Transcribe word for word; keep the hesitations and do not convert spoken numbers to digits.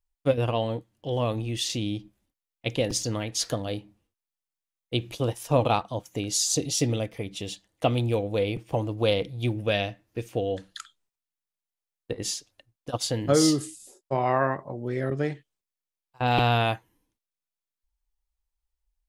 further along, along you see against the night sky a plethora of these similar creatures coming your way from the where you were before. There's dozens. How far away are they? Uh,